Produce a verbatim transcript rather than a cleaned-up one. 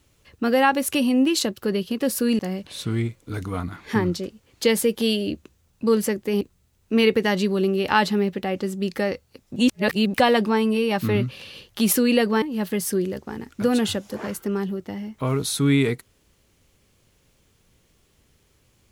मगर आप इसके हिंदी शब्द को देखें तो सुई है, सुई लगवाना। हाँ जी, जैसे कि बोल सकते हैं मेरे पिताजी बोलेंगे आज हम हेपेटाइटिस बी का का लगवाएंगे, या फिर कि सुई लगवाएं, या फिर सुई लगवाना। अच्छा। दोनों शब्दों का इस्तेमाल होता है। और सुई एक